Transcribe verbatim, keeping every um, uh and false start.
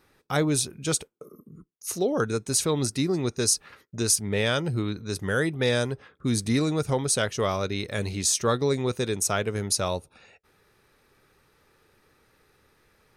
I was just floored that this film is dealing with this this man who this married man who's dealing with homosexuality, and he's struggling with it inside of himself.